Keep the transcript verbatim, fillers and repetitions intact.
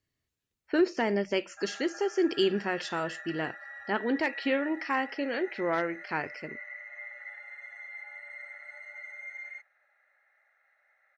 Fünf seiner sechs Geschwister sind ebenfalls Schauspieler, darunter Kieran Culkin und Rory Culkin.